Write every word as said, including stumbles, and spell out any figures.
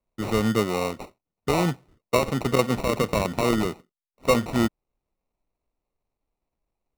gesunde wird. Nun, lass uns zu deinem Vater fahren, heile. Danke.